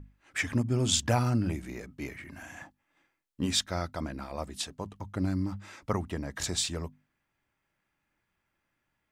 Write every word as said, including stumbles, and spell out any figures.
Všechno bylo zdánlivě běžné. Nízká kamenná lavice pod oknem, proutěné křesílko,